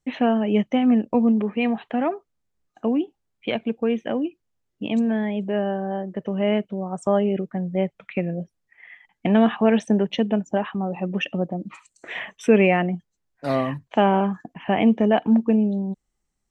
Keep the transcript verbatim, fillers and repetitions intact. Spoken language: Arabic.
شايفة يا تعمل اوبن بوفيه محترم قوي، في اكل كويس قوي، يا اما يبقى جاتوهات وعصاير وكنزات وكده بس. انما حوار السندوتشات ده انا صراحة ما بحبوش ابدا. سوري يعني. اه. ف... فانت لا، ممكن